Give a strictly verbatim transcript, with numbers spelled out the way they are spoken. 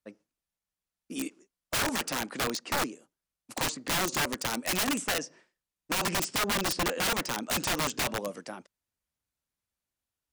Like, you, overtime could always kill you. Of course, it goes to overtime. And then he says, well, we can still win this in overtime until there's double overtime.